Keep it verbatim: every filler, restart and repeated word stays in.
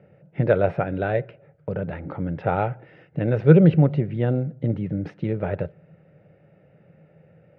hinterlasse ein Like oder deinen Kommentar, denn es würde mich motivieren, in diesem Stil weiter